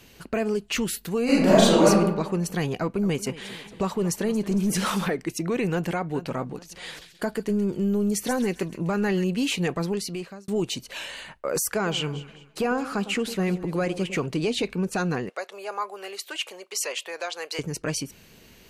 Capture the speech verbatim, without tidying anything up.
как правило, чувствует, да, что у вас сегодня плохое настроение. А вы понимаете, плохое настроение – это не деловая категория, надо работу работать. Как это, ну, не странно, это банальные вещи, но я позволю себе их озвучить. Скажем, я хочу с вами поговорить о чем-то. Я человек эмоциональный, поэтому я могу на листочке написать, что я должна обязательно спросить.